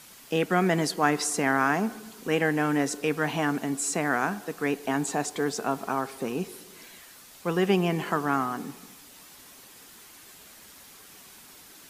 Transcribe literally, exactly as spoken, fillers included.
Abram and his wife Sarai, later known as Abraham and Sarah, the great ancestors of our faith, were living in Haran.